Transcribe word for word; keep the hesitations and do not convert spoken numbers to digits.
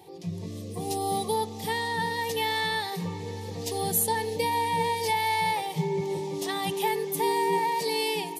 I can tell it